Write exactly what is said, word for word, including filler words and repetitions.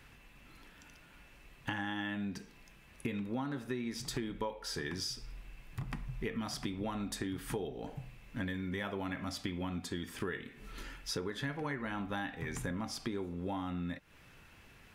And in one of these two boxes, it must be one, two, four. And in the other one, it must be one, two, three. So whichever way around that is, there must be a one